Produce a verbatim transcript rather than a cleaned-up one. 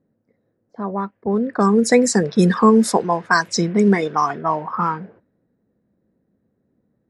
籌劃本港精神健康服務發展的未來路向